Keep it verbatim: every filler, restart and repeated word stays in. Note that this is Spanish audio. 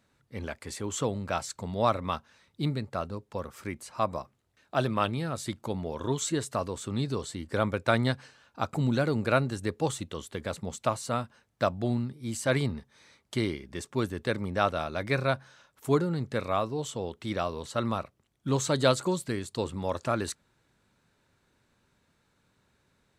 en la que se usó un gas como arma inventado por Fritz Haber. Alemania, así como Rusia, Estados Unidos y Gran Bretaña, acumularon grandes depósitos de gas mostaza, tabún y sarín, que, después de terminada la guerra, fueron enterrados o tirados al mar. Los hallazgos de estos mortales